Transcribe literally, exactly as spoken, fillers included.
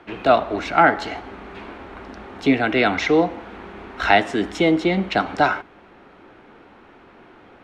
五到五十二节。经上这样说，孩子渐渐长大，